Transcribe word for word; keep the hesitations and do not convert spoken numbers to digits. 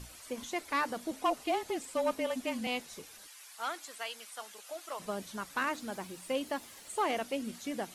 ser checada por qualquer pessoa pela internet. Antes, a emissão do comprovante na página da Receita só era permitida